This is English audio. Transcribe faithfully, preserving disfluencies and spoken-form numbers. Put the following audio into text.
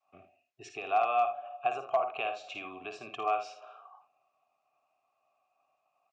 इसके अलावा as a podcast you listen to us